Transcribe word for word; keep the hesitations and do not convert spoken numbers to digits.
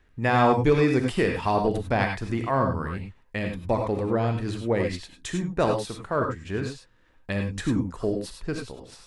Now Billy the Kid hobbled back to the armory and buckled around his waist two belts of cartridges and two Colt's pistols.